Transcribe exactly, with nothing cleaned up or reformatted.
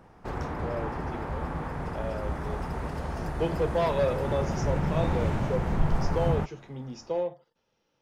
Ouais, effectivement. Euh, D'autre part, euh, en Asie centrale, euh, tu as le Turkménistan, Turkménistan